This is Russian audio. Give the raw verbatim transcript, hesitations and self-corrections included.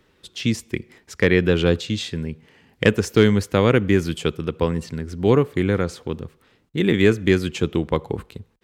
чистый, скорее даже очищенный. Это стоимость товара без учета дополнительных сборов или расходов, или вес без учета упаковки.